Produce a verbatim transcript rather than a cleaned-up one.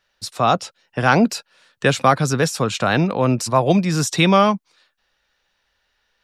Pfad rankt der Sparkasse Westholstein. Und warum dieses Thema?